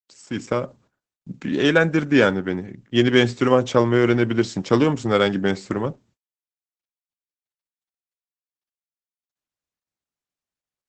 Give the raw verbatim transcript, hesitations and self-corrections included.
Sıysa bir eğlendirdi yani beni. Yeni bir enstrüman çalmayı öğrenebilirsin. Çalıyor musun herhangi bir enstrüman?